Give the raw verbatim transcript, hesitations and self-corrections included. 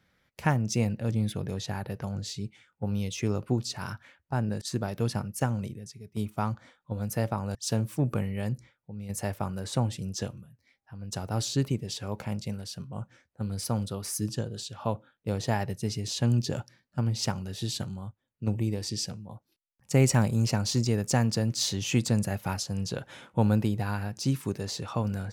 看见俄军所留下来的东西。我们也去了布查，办了四百多场葬礼的这个地方，我们采访了神父本人，我们也采访了送行者们，他们找到尸体的时候看见了什么，他们送走死者的时候留下来的这些生者，他们想的是什么，努力的是什么。这一场影响世界的战争持续正在发生着。我们抵达基辅的时候呢，